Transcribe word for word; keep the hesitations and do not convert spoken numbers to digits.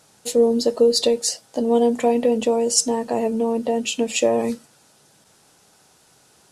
If a room's acoustics, then when I'm trying to enjoy a snack I have no intention of sharing.